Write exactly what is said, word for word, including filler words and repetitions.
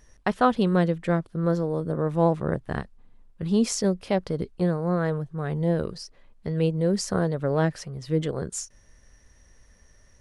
I thought he might have dropped the muzzle of the revolver at that, but he still kept it in a line with my nose, and made no sign of relaxing his vigilance.